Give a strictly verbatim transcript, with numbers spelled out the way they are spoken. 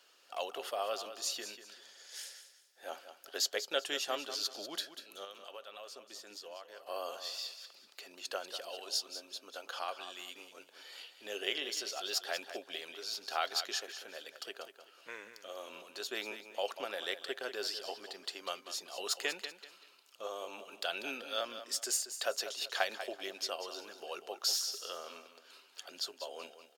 Autofahrer so ein bisschen ja, Respekt natürlich haben, das ist gut, ne, aber dann auch so ein bisschen Sorge, oh, ich kenne mich da nicht aus und dann müssen wir dann Kabel legen und in der Regel ist das alles kein Problem, das ist ein Tagesgeschäft für einen Elektriker. Mhm. Ähm, und deswegen braucht man einen Elektriker, der sich auch mit dem Thema ein bisschen auskennt. Ähm, und dann ähm, ist es tatsächlich kein Problem, zu Hause eine Wallbox ähm, anzubauen.